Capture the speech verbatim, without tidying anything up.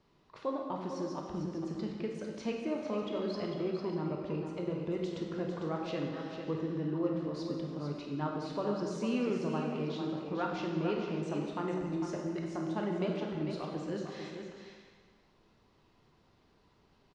Follow officers of permits and certificates take their photos and vehicle number plates in a bid to curb corruption within the law enforcement authority. Now, this follows a series of allegations of corruption made against some Tshwane police, some Tshwane Metro police officers